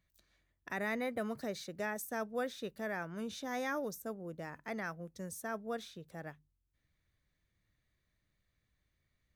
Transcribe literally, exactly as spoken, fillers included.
A ranar da muka shiga sabuwar shekara mun sha yawo saboda ana hutun sabuwar shekara.